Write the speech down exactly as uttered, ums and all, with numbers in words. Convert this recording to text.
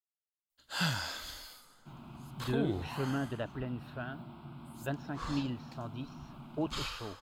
deux chemin de la Pleine Fin, vingt-cinq mille cent dix Haute-Chaux.